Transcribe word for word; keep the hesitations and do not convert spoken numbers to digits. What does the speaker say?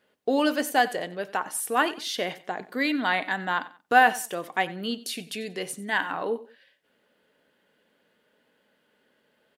all of a sudden, with that slight shift, that green light and that burst of, I need to do this now,